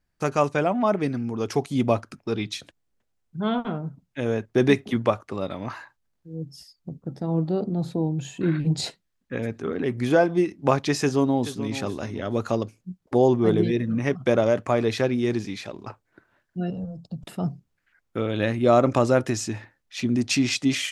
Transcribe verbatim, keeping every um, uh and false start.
Sakal falan var benim burada. Çok iyi baktıkları için. Ha, Evet, bebek gibi baktılar ama. evet. Hakikaten orada nasıl olmuş? İlginç. Evet, öyle güzel bir bahçe sezonu olsun inşallah ya, bakalım. Bol böyle Hadi. verimli hep beraber paylaşır yeriz inşallah. Ay, evet lütfen. Öyle yarın pazartesi. Şimdi çiş diş